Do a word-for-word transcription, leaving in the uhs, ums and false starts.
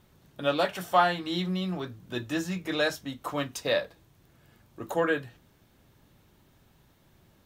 An electrifying evening with the Dizzy Gillespie Quintet. Recorded